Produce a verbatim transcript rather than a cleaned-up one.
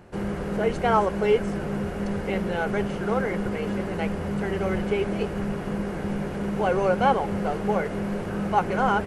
So I just got all the plates and uh, registered owner information, and I turned it over to J P. Well, I wrote a memo because I was bored. Fucking off.